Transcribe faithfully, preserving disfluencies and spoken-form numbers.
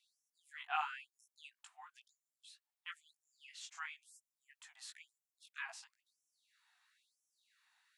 Your eyes lean toward the doors, every eye strains to discover what's passing.